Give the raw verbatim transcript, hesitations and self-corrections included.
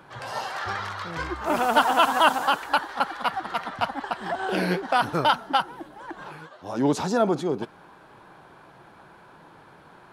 아, 이거 사진 한번 찍어도 돼?